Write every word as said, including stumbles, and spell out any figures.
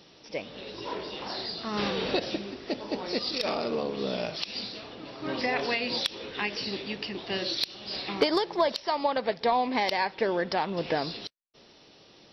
Um, yeah, I love that. That way, I can. You can. The. Um, they look like somewhat of a dome head after we're done with them.